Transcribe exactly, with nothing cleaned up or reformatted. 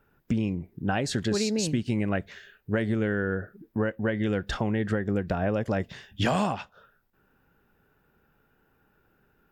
being nice or just speaking in like regular re- regular tonnage, regular dialect, like yeah.